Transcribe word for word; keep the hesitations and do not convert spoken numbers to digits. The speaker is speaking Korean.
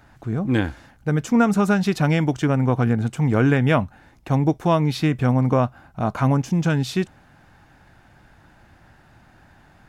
고요. 네. 그다음에 충남 서산시 장애인 복지관과 관련해서 총 열네 명, 경북 포항시 병원과 강원 춘천시